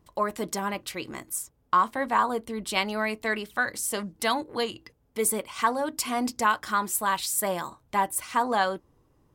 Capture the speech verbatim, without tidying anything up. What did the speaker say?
Orthodontic treatments. Offer valid through January thirty-first, so don't wait. Visit hellotend.com slash sale. That's hello,